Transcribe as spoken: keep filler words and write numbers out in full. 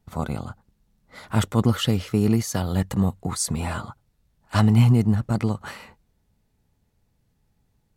hovoril. Až po dlhšej chvíli sa letmo usmial. A mne hneď napadlo,